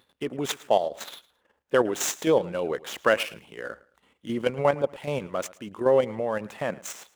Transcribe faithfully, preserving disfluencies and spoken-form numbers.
It was false. There was still no expression here, even when the pain must be growing more intense.